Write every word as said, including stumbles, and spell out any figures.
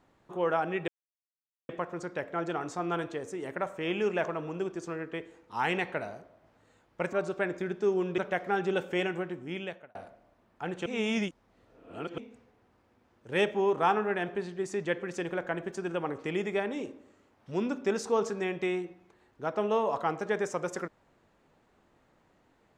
కూడా అన్ని డిపార్ట్మెంట్స్ టెక్నాలజీని అనుసంధానం చేసి ఎక్కడ ఫెయిల్యూర్ లేకుండా ముందుకు తీసుకున్నటువంటి ఆయన ఎక్కడ, ప్రతిరోజు పైన తిడుతూ ఉండి టెక్నాలజీలో ఫెయిల్ అయినటువంటి వీళ్ళు ఎక్కడ అని చెప్పి ఇది రేపు రానున్నటువంటి ఎంపీసీటీసీ జెడ్పీటీసీ ఎన్నికల్లో కనిపించదు మనకు తెలియదు. కానీ ముందుకు తెలుసుకోవాల్సింది ఏంటి, గతంలో ఒక అంతర్జాతీయ సదస్సు